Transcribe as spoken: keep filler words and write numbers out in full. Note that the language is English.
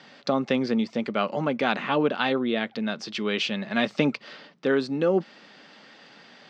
on things and you think about, oh my God, how would I react in that situation? And I think there is no